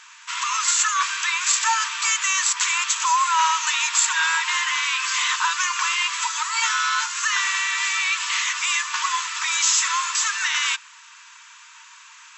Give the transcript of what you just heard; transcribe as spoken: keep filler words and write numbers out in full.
Something stuck in this cage for all eternity. I've been waiting for nothing. It won't be shown to me.